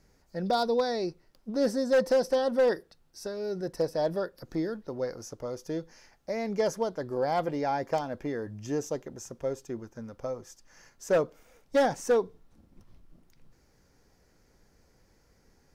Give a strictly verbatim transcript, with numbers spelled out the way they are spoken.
And by the way, this is a test advert. So the test advert appeared the way it was supposed to. And guess what? The gravity icon appeared just like it was supposed to within the post. So, yeah, so